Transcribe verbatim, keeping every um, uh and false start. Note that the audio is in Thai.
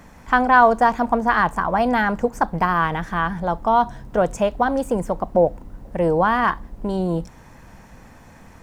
ทางเราจะทำความสะอาดสระว่ายน้ำทุกสัปดาห์นะคะแล้วก็ตรวจเช็คว่ามีสิ่งสกปรกหรือว่ามี